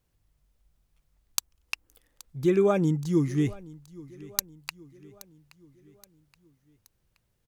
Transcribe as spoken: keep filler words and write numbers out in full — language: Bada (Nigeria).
Jele wani ndi ojue.